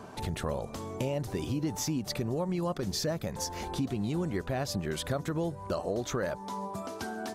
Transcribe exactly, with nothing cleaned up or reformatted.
control. And the heated seats can warm you up in seconds, keeping you and your passengers comfortable the whole trip.